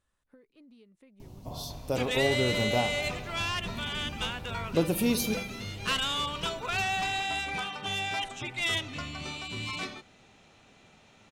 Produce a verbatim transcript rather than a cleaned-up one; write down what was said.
that are older than that. But the feast... I don't know where she can be.